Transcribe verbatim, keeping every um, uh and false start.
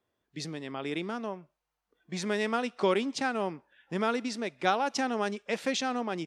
By sme nemali Rimanom? By sme nemali Korinťanom? Nemali by sme Galaťanom, ani Efežanom, ani